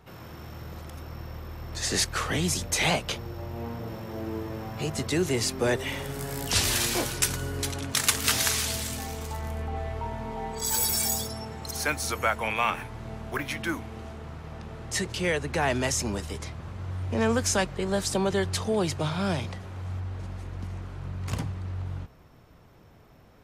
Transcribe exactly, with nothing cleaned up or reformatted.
This is crazy tech. Hate to do this, but... Sensors are back online. What did you do? Took care of the guy messing with it. And it looks like they left some of their toys behind.